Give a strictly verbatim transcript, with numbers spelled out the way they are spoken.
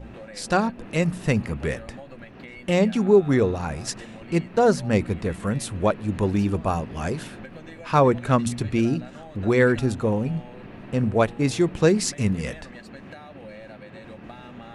Stop and think a bit. And you will realize it does make a difference what you believe about life, how it comes to be, where it is going, and what is your place in it.